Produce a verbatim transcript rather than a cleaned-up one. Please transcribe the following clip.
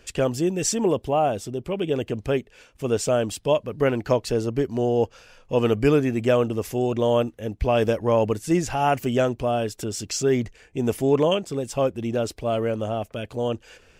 comes in. They're similar players, so they're probably going to compete for the same spot, but Brennan Cox has a bit more of an ability to go into the forward line and play that role. But it is hard for young players to succeed in the forward line, so let's hope that he does play around the half-back line.